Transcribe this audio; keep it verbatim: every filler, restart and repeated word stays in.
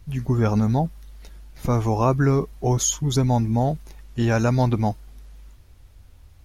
du Gouvernement ? Favorable au sous-amendement et à l'amendement.